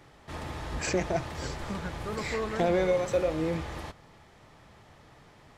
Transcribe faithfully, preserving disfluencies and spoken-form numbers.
No lo puedo leer. A mí me pasa lo mismo.